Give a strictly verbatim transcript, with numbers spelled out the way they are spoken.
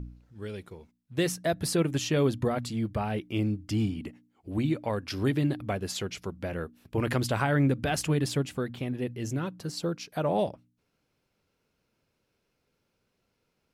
Really cool. This episode of the show is brought to you by Indeed. We are driven by the search for better. But when it comes to hiring, the best way to search for a candidate is not to search at all.